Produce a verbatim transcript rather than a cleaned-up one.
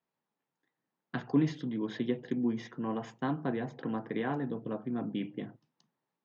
Alcuni studiosi gli attribuiscono la stampa di altro materiale dopo la prima Bibbia.